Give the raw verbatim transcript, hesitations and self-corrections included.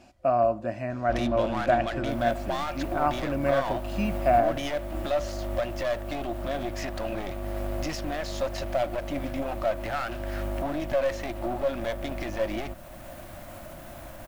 of the handwriting mode and back to the message. The alphanumerical keypad plus panchayat के रूप में विकसित होंगे, जिसमें स्वच्छता गतिविधियों का ध्यान पूरी तरह से गूगल मैपिंग के जरिए